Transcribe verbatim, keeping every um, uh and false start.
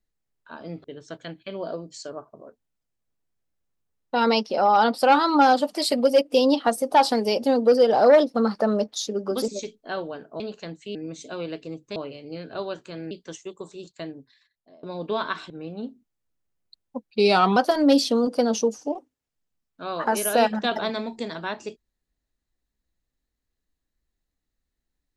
انت فكان حلو قوي بصراحة برضه. فاهماكي. اه انا بصراحة ما شفتش الجزء التاني، حسيت عشان زهقت من الجزء الاول فما اهتمتش بالجزء التاني. بص الأول يعني كان فيه مش قوي، لكن التاني آه، يعني الأول كان فيه تشويق وفيه كان موضوع أحلامي. اوكي عامة ماشي، ممكن اشوفه. اه ايه حاسة. رأيك؟ طب أنا ممكن أبعتلك